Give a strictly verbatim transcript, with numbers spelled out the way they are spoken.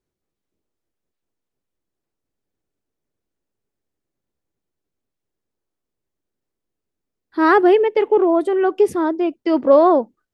हाँ भाई, मैं तेरे को रोज उन लोग के साथ देखती हूँ ब्रो।